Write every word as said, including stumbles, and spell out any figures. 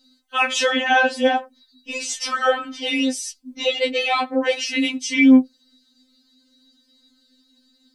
I'm sure he has, yeah. He's turned his day-to-day operation into